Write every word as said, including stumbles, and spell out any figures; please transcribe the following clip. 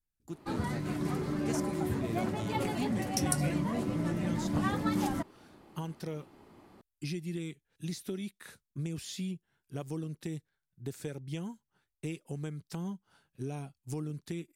Qu'est-ce que vous voulez leur dire? Entre, je dirais, l'historique, mais aussi la volonté de faire bien et en même temps la volonté